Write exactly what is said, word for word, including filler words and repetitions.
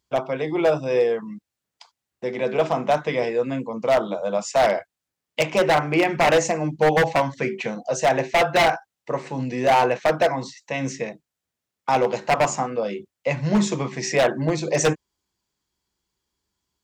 las películas de, de criaturas fantásticas y dónde encontrarlas, de la saga, es que también parecen un poco fanfiction. O sea, le falta profundidad, le falta consistencia a lo que está pasando ahí. Es muy superficial, muy, ese